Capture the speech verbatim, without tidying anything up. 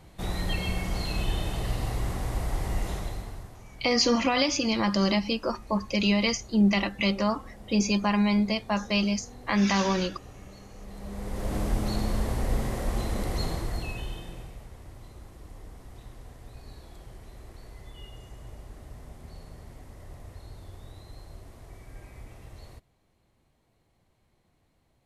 En sus roles cinematográficos posteriores interpretó principalmente papeles antagónicos.